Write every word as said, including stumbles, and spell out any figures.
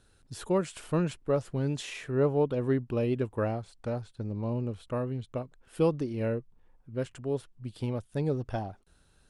The scorched furnace-breath winds shriveled every blade of grass, dust, and the moan of starving stock filled the air. Vegetables became a thing of the past.